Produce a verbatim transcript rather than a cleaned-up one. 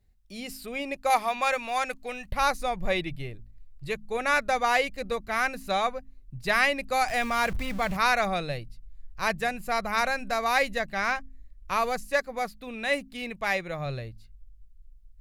ई सुनि कऽ हमर मन कुण्ठासँ भरि गेल जे कोना दवाइक दोकानसभ जानि कऽ एमआरपी बढ़ा रहल अछि आ जनसाधारण दवाइ जकाँ आवश्यक वस्तु नहि कीनि पाबि रहल अछि।